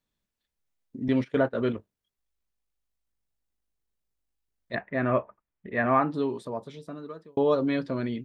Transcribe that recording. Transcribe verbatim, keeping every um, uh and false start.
دي مشكلة هتقابله. يع- يعني هو يعني هو عنده سبعتاشر سنة دلوقتي وهو مية وتمانين.